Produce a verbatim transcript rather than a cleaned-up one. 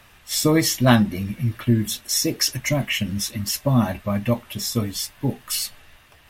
Seuss Landing includes six attractions inspired by Doctor Seuss books.